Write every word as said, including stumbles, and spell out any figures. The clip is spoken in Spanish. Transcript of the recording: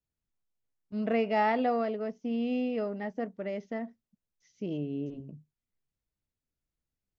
Un regalo o algo así, o una sorpresa. Sí.